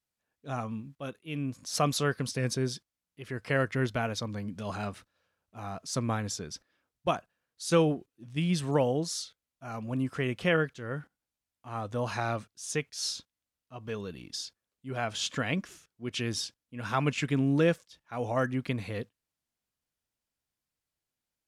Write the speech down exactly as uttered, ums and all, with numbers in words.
Um, but in some circumstances, if your character is bad at something, they'll have uh, some minuses. But so these roles, um, when you create a character, uh, they'll have six abilities. You have strength, which is, you know, how much you can lift, how hard you can hit.